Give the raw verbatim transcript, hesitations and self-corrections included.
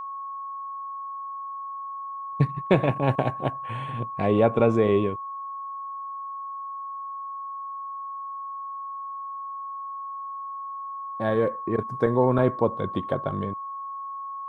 Ahí atrás de ellos. Ah, yo, yo te tengo una hipotética también.